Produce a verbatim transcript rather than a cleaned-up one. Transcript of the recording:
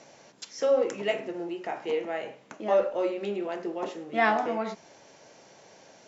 So you like the movie Garfield, right? Or or you mean you want to watch the movie Garfield?